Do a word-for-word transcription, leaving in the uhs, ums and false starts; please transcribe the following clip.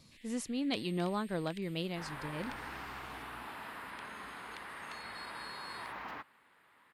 Does this mean that you no longer love your mate as you did?